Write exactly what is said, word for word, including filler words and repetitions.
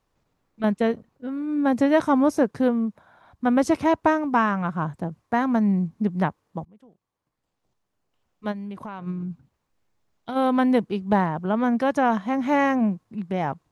มันจะอืมมันจะได้ความรู้สึกคือมันไม่ใช่แค่แป้งบางอะค่ะแต่แป้งมันหนึบหนับบอกไม่ถูกมันมีความเออมันหนึบอีกแบบแล้วมันก็จะแห้งๆอีกแบบ